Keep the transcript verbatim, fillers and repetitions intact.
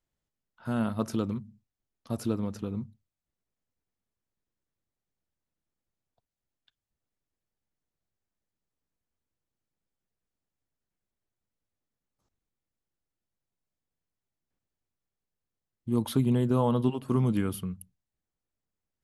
Ha, hatırladım. Hatırladım hatırladım. Yoksa Güneydoğu Anadolu turu mu diyorsun?